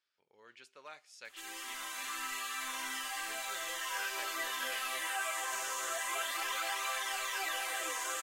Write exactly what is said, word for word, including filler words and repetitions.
or just the last section to see how